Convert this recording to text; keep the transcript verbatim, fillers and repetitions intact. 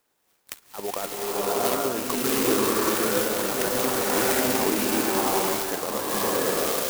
abogado, miembro del Congreso de la Nación, conservadores.